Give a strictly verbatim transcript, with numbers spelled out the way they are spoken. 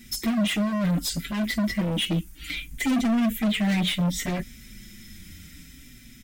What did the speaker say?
substantial amounts of latent energy, feeding the refrigeration cell